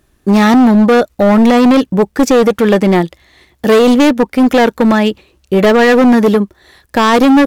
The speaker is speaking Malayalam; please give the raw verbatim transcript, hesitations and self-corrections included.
ഞാൻ മുമ്പ് ഓൺലൈനിൽ ബുക്ക് ചെയ്തിട്ടുള്ളതിനാൽ റെയിൽവേ ബുക്കിംഗ് ക്ലർക്കുമായി ഇടപഴകുന്നതിലും കാര്യങ്ങൾ